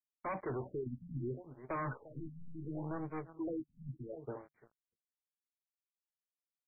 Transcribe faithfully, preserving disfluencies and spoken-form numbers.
After the same year, Bach and a number of late together.